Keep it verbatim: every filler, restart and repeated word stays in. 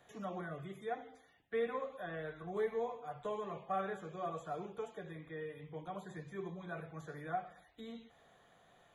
Es una buena noticia, pero eh, ruego a todos los padres, sobre todo a los adultos, que, que impongamos el sentido común y la responsabilidad y